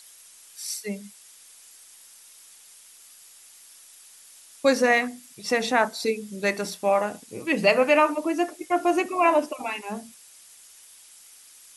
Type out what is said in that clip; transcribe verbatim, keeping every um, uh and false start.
sim. Pois é, isso é chato, sim, deita-se fora. Mas deve haver alguma coisa que dê para fazer com elas também, não é?